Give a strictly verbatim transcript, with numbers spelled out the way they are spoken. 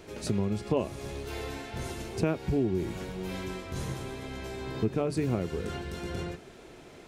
Simonis Clock, Tap Pool League, Lakazi Hybrid,